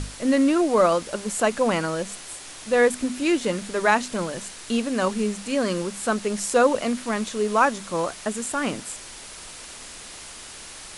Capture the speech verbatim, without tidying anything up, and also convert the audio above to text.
In the new world of the psychoanalysts, there is confusion for the rationalist, even though he is dealing with something so inferentially logical as a science.